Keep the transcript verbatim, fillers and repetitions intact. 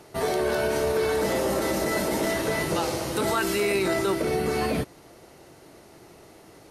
Pak, itu buat di YouTube.